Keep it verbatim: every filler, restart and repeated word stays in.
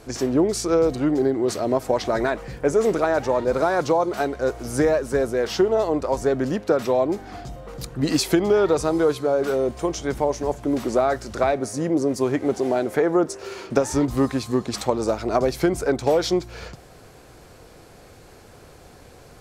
Ich den Jungs äh, drüben in den U S A mal vorschlagen. Nein, es ist ein Dreier Jordan. Der Dreier Jordan, ein äh, sehr, sehr, sehr schöner und auch sehr beliebter Jordan. Wie ich finde, das haben wir euch bei äh, Turnschuh T V schon oft genug gesagt, drei bis sieben sind so Hickmans und meine Favorites. Das sind wirklich, wirklich tolle Sachen. Aber ich finde es enttäuschend,